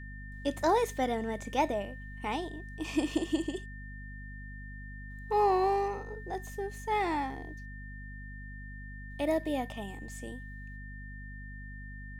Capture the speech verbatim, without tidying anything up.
It's always better when we're together, right? Oh, that's so sad. It'll be okay, M C.